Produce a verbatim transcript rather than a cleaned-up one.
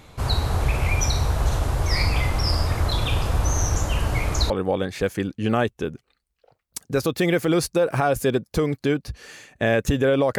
Rivalen Sheffield United. Desto tyngre förluster. Här ser det tungt ut. Eh, tidigare lag